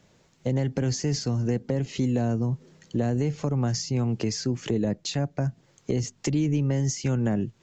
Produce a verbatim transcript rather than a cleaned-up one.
En el proceso de perfilado, la deformación que sufre la chapa es tridimensional.